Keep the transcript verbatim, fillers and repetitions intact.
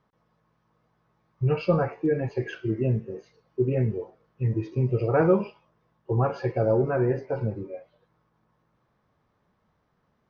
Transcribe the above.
No son acciones excluyentes, pudiendo, en distintos grados, tomarse cada una de estas medidas.